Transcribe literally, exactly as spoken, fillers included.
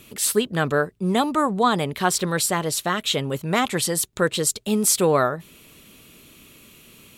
Sleep Number, number one in customer satisfaction with mattresses purchased in-store.